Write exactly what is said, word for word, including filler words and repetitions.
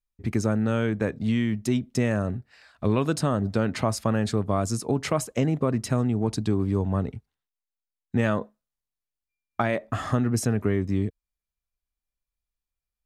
because I know that you deep down, a lot of the time, don't trust financial advisors or trust anybody telling you what to do with your money. Now, I one hundred percent agree with you.